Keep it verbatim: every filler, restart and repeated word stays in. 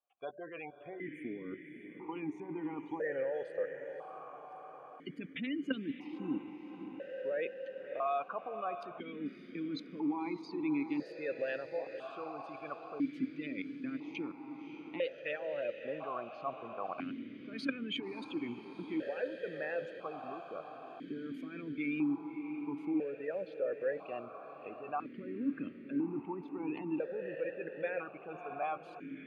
that they're getting paid for, but instead they're going to play in an all-star game? It depends on the team, right? Uh, a couple nights ago, it was Kawhi sitting against the Atlanta Hawks. So is he going to play today? Not sure. They, they all have lingering something going on. So I said on the show yesterday, okay, why would the Mavs play Luka? Their final game before the All-Star break, and they did not play Luka. And then the point spread ended up moving, but it didn't matter because the Mavs